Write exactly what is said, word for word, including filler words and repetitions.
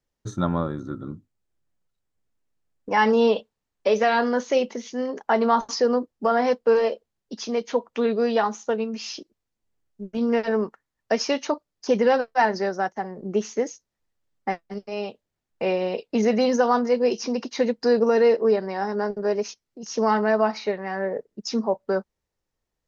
Sinema izledim. Yani Ejderhanı Nasıl Eğitirsin'in animasyonu bana hep böyle içine çok duyguyu yansıtabilmiş. Bilmiyorum. Aşırı çok kedime benziyor zaten dişsiz. Hani e, izlediğim zaman direkt böyle içimdeki çocuk duyguları uyanıyor. Hemen böyle ş- içim ağrımaya başlıyorum yani içim hopluyor.